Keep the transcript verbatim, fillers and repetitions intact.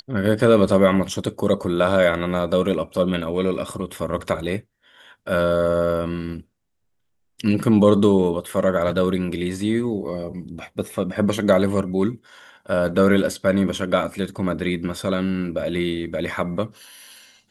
انا كده كده بتابع ماتشات الكوره كلها، يعني انا دوري الابطال من اوله لاخره اتفرجت عليه. أم، ممكن برضو بتفرج على دوري انجليزي، وبحب بحب اشجع ليفربول. أه، الدوري الاسباني بشجع اتلتيكو مدريد مثلا، بقالي بقالي حبه.